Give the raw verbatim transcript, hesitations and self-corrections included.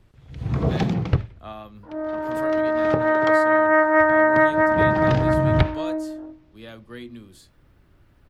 Um, I'm confirming it now in the episode. Uh, we're unable to get it done this week, but we have great news.